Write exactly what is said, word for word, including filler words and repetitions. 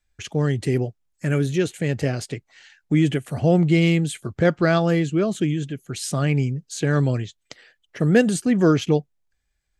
scoring table, and it was just fantastic. We used it for home games, for pep rallies. We also used it for signing ceremonies. Tremendously versatile.